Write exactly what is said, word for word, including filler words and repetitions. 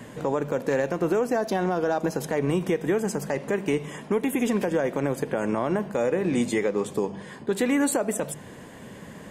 Cover करते रहते हैं। तो जरूर से आज चैनल में अगर आपने सब्सक्राइब नहीं किया तो जरूर से सब्सक्राइब करके नोटिफिकेशन का जो आइकॉन है उसे टर्न ऑन कर लीजिएगा दोस्तों। तो चलिए दोस्तों अभी सब